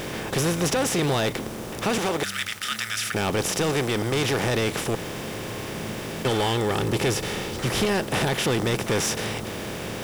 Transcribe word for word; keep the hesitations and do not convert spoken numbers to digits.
Because this, this does seem like House Republicans may be punting this for now, but it's still going to be a major headache for the long run, because you can't actually make this